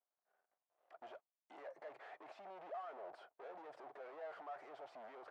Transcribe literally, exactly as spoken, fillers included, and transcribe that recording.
Dus, ja, kijk, ik zie nu die Arnold. Hè, die heeft een carrière gemaakt. Eerst was hij wereld